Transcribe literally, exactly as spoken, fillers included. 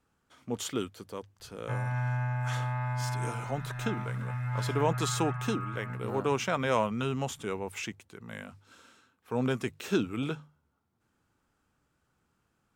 mot slutet att uh, jag har inte kul längre. Alltså det var inte så kul längre. Och då känner jag, nu måste jag vara försiktig med. För om det inte är kul,